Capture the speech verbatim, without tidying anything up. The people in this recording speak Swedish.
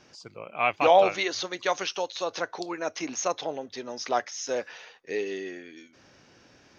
Så då, ja, ja, och vi, så vitt jag har förstått så har trakorerna tillsatt honom till någon slags eh,